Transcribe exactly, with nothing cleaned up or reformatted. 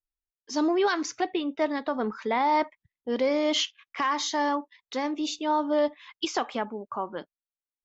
Zamówiłam w sklepie internetowym chleb, ryż, kaszę, dżem wiśniowy i sok jabłkowy.